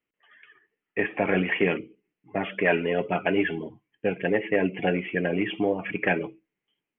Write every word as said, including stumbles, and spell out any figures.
Esta religión, más que al neopaganismo, pertenece al tradicionalismo africano.